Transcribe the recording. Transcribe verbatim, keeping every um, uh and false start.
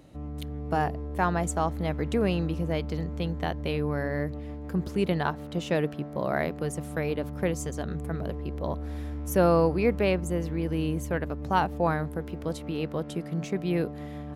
but found myself never doing because I didn't think that they were complete enough to show to people, or I was afraid of criticism from other people. So Weird Babes is really sort of a platform for people to be able to contribute